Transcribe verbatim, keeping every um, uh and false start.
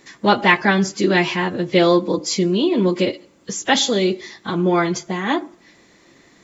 what backgrounds do I have available to me, and we'll get especially uh, more into that.